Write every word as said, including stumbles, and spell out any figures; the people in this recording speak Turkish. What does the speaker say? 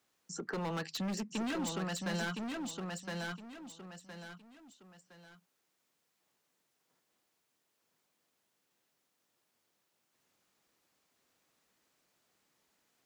Sıkılmamak için müzik dinliyor musun mesela? Müzik dinliyor musun mesela? Dinliyor musun mesela? Dinliyor musun mesela?